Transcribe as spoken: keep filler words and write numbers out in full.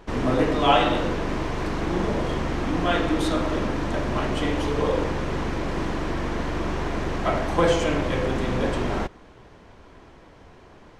a little island. Who knows? You might do something that might change the world. But question everything that you have.